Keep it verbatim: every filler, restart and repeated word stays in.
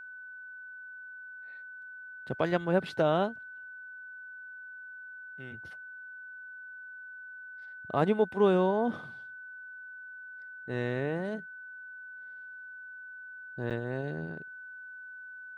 자, 빨리 한번 해봅시다. 음. 아니, 못 불어요. 네. 네.